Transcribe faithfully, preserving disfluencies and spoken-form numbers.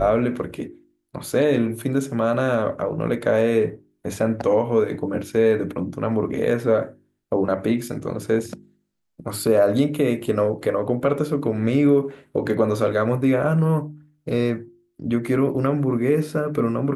agradable porque, no sé, el fin de semana a uno le cae ese antojo de comerse de pronto una hamburguesa o una pizza, entonces, no sé, alguien que, que no, que no comparte eso conmigo o que cuando salgamos diga, ah, no, eh, yo quiero una hamburguesa, pero una hamburguesa